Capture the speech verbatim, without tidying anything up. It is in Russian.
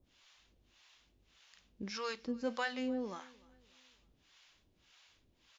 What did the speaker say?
джой ты заболела